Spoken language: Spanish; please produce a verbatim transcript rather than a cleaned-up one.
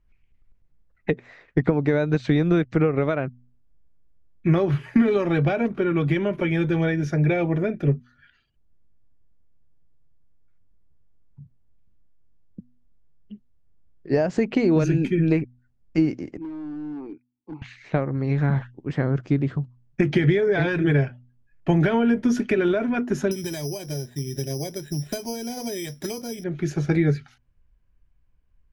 Es como que van destruyendo y después lo reparan. No, no lo reparan, pero lo queman para que no te mueras desangrado por dentro. Ya sé que Así igual que, le... y- y- mm, la hormiga, pucha, a ver qué dijo. es que pierde, a ver, mira. Pongámosle entonces que las larvas te salen de la guata, así, de la guata hacia un saco de larva y explota y te empieza a salir así.